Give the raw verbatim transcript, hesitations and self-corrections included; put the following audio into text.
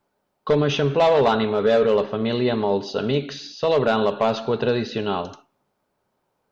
Com eixamplava l'ànima veure la família amb els amics celebrant la Pasqua tradicional.